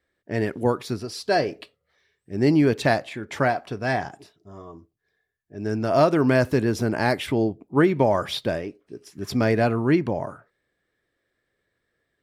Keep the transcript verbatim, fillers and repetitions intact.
and it works as a stake. And then you attach your trap to that. Um, and then the other method is an actual rebar stake that's, that's made out of rebar.